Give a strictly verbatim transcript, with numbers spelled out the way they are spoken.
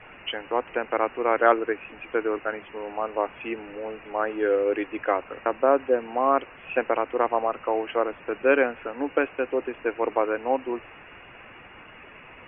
accentuat, temperatura real resimțită de organismul uman va fi mult mai ridicată. Abia de marți, temperatura va marca o ușoară scădere, însă nu peste tot, este vorba de nodul